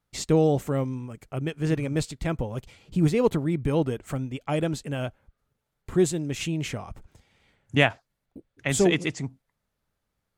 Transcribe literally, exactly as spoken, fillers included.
stole from like a, visiting a mystic temple. Like he was able to rebuild it from the items in a prison machine shop. Yeah. And so, so it's, it's,